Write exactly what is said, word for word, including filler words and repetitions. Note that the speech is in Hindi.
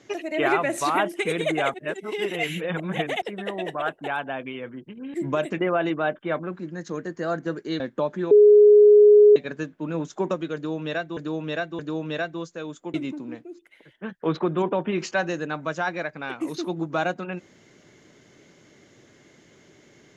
तो फिर ये मेरी क्या बेस्ट बात फ्रेंड छेड़ दी आपने तो मेरे मे- मेरे में वो बात याद आ गई अभी, बर्थडे वाली बात की। हम लोग कितने छोटे थे और जब एक टॉफी करते तूने उसको टॉफी कर दी, वो मेरा दोस्त जो मेरा दोस्त जो मेरा दोस्त है उसको भी दी तूने। उसको दो टॉफी एक्स्ट्रा दे देना, बचा के रखना उसको, गुब्बारा तूने